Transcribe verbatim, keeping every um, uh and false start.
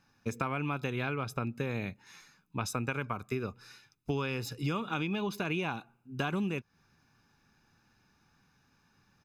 estaba el material bastante, bastante repartido. Pues yo, a mí me gustaría dar un detalle